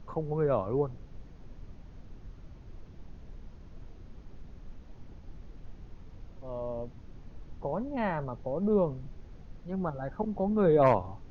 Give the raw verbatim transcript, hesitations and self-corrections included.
không có người ở luôn. Ờ, có nhà mà có đường nhưng mà lại không có người ở.